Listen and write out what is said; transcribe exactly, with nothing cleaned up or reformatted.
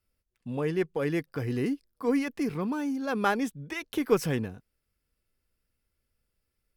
मैले पहिले कहिल्यै कोही यति रमाइला मानिस देखेको छैन।